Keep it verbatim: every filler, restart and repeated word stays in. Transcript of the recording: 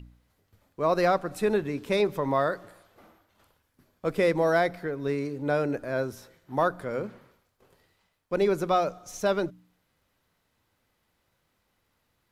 Well, the opportunity came for Mark, okay, more accurately known as Marco, when he was about seven.